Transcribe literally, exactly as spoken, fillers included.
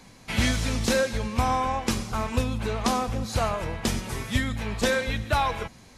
You can tell your mom I moved to Arkansas. You can tell your dog